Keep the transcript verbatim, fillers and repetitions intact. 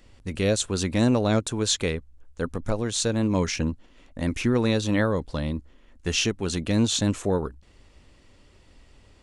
The gas was again allowed to escape, their propellers set in motion, and purely as an aeroplane, the ship was again sent forward.